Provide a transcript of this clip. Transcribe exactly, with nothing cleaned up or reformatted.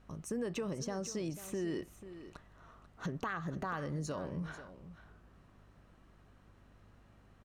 真的就很像是一次很大很大的那种